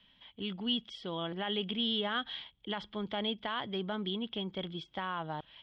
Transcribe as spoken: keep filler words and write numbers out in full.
il guizzo, l'allegria, la spontaneità dei bambini che intervistava.